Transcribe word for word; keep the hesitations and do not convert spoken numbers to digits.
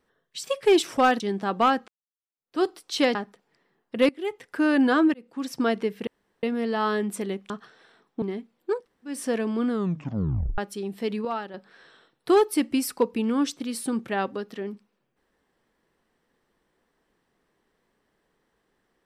Știi că ești foarte entabat? Tot ce regret că n-am recurs mai devreme la înțelepciunea. Nu trebuie să rămână într-o situație inferioară. Toți episcopii noștri sunt prea bătrâni.